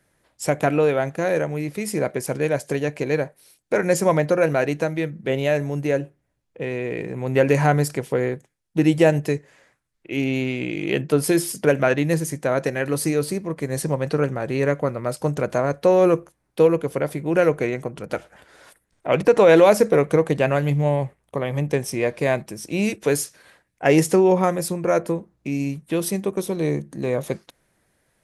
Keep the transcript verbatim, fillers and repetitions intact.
Sacarlo de banca era muy difícil, a pesar de la estrella que él era. Pero en ese momento Real Madrid también venía del Mundial, eh, el Mundial de James, que fue brillante. Y entonces Real Madrid necesitaba tenerlo sí o sí, porque en ese momento Real Madrid era cuando más contrataba todo lo, todo lo que fuera figura, lo querían contratar. Ahorita todavía lo hace, pero creo que ya no al mismo, con la misma intensidad que antes. Y pues ahí estuvo James un rato y yo siento que eso le, le afectó.